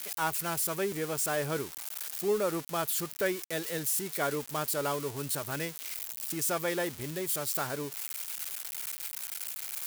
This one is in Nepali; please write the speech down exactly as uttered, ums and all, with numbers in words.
आफ्ना सबै व्यवसायहरू पूर्ण रूपमा छुट्टै एलएलसीका रूपमा चलाउनुहुन्छ भने ती सबैलाई भिन्नै संस्थाहरू